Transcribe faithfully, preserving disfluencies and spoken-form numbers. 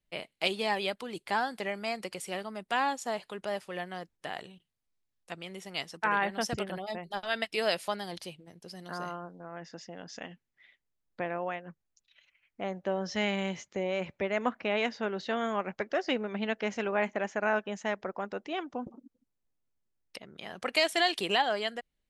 Eh, ella había publicado anteriormente que si algo me pasa es culpa de fulano de tal. También dicen eso, pero Ah, yo no eso sé sí, porque no no me, sé. no me he metido de fondo en el chisme, entonces no sé. Ah, no, eso sí, no sé. Pero bueno. Entonces, este, esperemos que haya solución con respecto a eso y me imagino que ese lugar estará cerrado quién sabe por cuánto tiempo. Qué miedo. Porque debe ser alquilado, ya